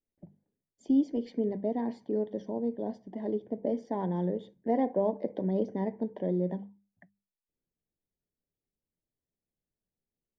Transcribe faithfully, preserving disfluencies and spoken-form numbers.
Siis võiks minna perearsti juurde sooviga lasta teha lihtne P S A-analüüs, vereproov, et oma eesnääret kontrollida.